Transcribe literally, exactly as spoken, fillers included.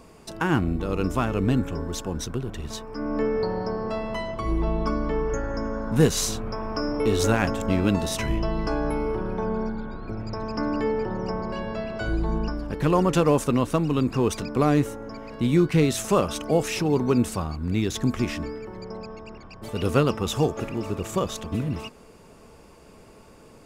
and our environmental responsibilities. This is that new industry. A kilometre off the Northumberland coast at Blyth, the U K's first offshore wind farm nears completion. The developers hope it will be the first of many.